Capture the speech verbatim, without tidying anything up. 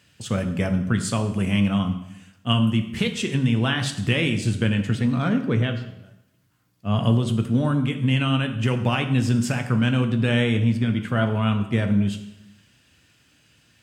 Let's go ahead and Gavin pretty solidly hanging on. Um, the pitch in the last days has been interesting. I think we have uh, Elizabeth Warren getting in on it. Joe Biden is in Sacramento today, and he's going to be traveling around with Gavin Newsom.